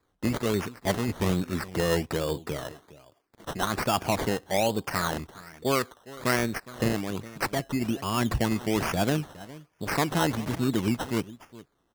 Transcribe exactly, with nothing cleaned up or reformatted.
These days, everything is go, go, go. Non-stop hustle all the time. Work, friends, family expect you to be on twenty-four seven? Well, sometimes you just need to reach for